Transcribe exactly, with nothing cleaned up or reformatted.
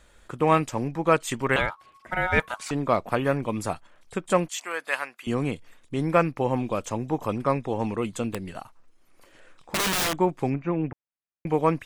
그동안 정부가 지불해 코로나 백신과 관련 검사, 특정 치료에 대한 비용이 민간보험과 정부 건강보험으로 이전됩니다. 코로나십구 봉중보건